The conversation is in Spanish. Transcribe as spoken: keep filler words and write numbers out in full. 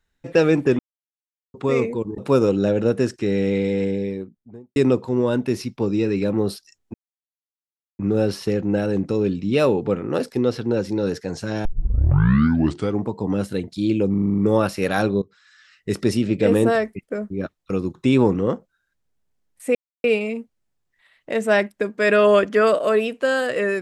Exactamente, no puedo Sí. con no puedo. La verdad es que no entiendo cómo antes sí podía, digamos, no hacer nada en todo el día, o bueno, no es que no hacer nada, sino descansar o estar un poco más tranquilo, no hacer algo específicamente que Exacto. diga productivo, ¿no? Sí, exacto. Pero yo ahorita, eh,